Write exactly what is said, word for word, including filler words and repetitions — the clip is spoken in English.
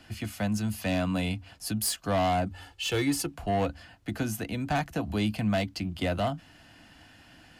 with your friends and family, subscribe, show your support, because the impact that we can make together